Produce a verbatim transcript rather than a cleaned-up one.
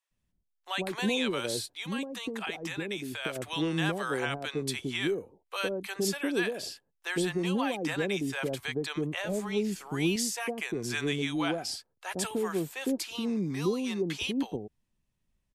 Like, like many of us, you might think identity theft will never happen to you. But consider this. There's a new identity theft victim every three seconds in the U S That's over fifteen million people.